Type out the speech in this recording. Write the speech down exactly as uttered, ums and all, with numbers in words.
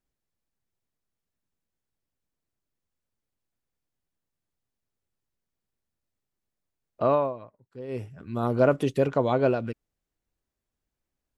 اه اوكي، ما جربتش تركب عجلة قبل؟